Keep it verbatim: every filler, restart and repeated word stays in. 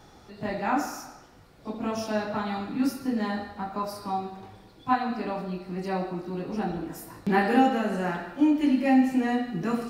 Pegas. Poproszę panią Justynę Makowską, panią kierownik Wydziału Kultury Urzędu Miasta. Nagroda za inteligentne, dowcipne